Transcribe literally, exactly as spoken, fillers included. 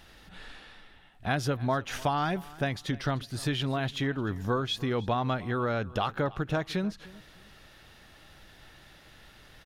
As of March fifth, thanks to Trump's decision last year to reverse the Obama-era DACA protections,